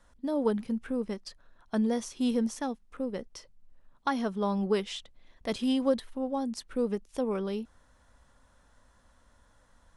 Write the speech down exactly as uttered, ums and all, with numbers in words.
No one can prove it, unless he himself prove it. I have long wished that he would for once prove it thoroughly.